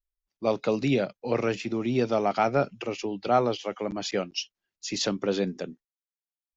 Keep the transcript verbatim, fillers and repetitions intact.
L'alcaldia o regidoria delegada resoldrà les reclamacions, si se'n presenten.